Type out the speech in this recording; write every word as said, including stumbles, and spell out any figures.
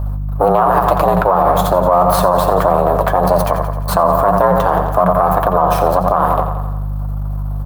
We now have to connect wires to the broad source and drain of the transistor, so for a third time, photographic emulsion is applied.